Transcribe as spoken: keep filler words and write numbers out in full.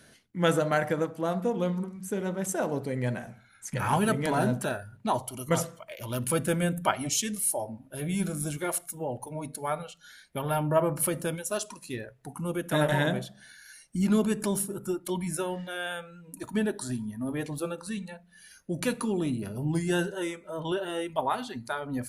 Mas a marca da planta, lembro-me de ser a Becel, ou estou enganado? Se calhar Não, era estou enganado. planta. Na altura, Mas, pá, eu lembro perfeitamente, pá, eu cheio de fome, a ir de jogar futebol com oito anos, eu lembrava perfeitamente, sabes porquê? Porque não havia telemóveis. aham, E não havia tele- te- televisão na. Eu comia na cozinha, não havia televisão na cozinha. O que é que eu lia? Eu lia a, a- a embalagem que estava à minha